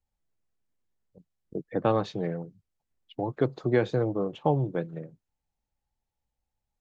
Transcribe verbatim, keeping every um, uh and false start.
대단하시네요. 중학교 투기 하시는 분은 처음 뵀네요.